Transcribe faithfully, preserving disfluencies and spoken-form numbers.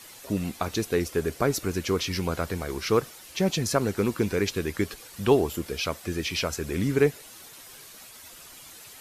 cum acesta este de paisprezece ori și jumătate mai ușor, ceea ce înseamnă că nu cântărește decât două sute șaptezeci și șase de livre,